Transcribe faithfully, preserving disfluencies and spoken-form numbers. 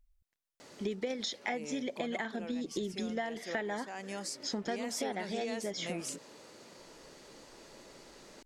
Les Belges Adil El Arbi et Bilal Fallah sont annoncés à la réalisation.